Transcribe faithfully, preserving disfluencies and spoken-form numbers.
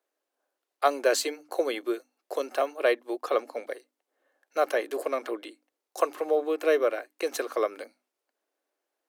आं दासिम खमैबो खनथाम राइड बुक खालामखांबाय, नाथाय दुखुनांथाव दि खनफ्रोमावबो ड्राइभारा केन्सेल खालामदों।